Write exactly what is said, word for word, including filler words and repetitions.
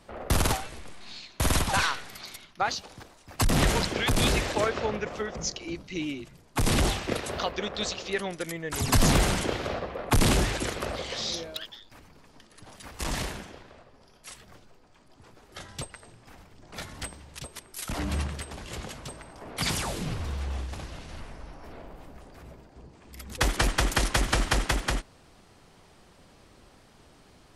Nein, weißt du, der kostet dreitausendfünfhundertfünfzig E P. Ich habe dreitausendvierhundertneunundneunzig. Ja.